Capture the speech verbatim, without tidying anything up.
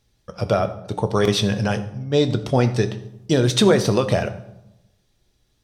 about the corporation, and I made the point that, you know, there's two ways to look at it.